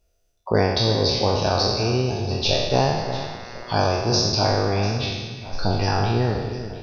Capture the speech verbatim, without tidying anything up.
Grand total is one thousand eighty. I'm going to check that. Highlight this entire range. Come down here.